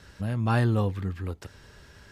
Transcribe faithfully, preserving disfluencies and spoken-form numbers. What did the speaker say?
My Love를 불렀다.